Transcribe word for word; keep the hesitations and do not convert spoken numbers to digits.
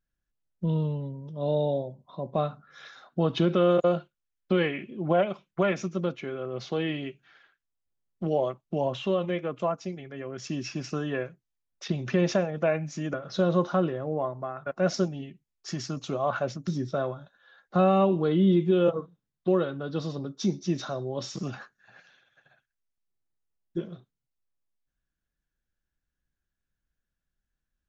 嗯，哦，好吧，我觉得对，我也我也是这么觉得的，所以我我说的那个抓精灵的游戏其实也挺偏向于单机的，虽然说它联网吧，但是你其实主要还是自己在玩，它唯一一个多人的就是什么竞技场模式。对